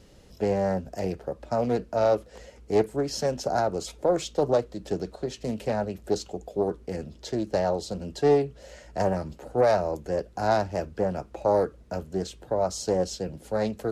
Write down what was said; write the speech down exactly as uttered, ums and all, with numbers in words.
been a proponent of ever since I was first elected to the Christian County Fiscal Court in two thousand two, and I'm proud that I have been a part of this process in Frankfort.